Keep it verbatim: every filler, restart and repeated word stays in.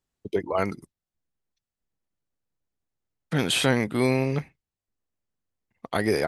The big line. Prince Shangoon. I get